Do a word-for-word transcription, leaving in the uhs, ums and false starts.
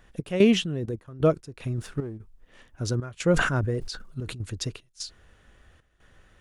Occasionally the conductor came through, as a matter of habit, looking for tickets.